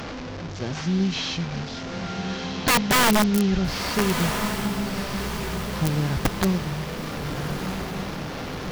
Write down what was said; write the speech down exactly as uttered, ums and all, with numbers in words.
за знищений тобою розсудок, коли раптово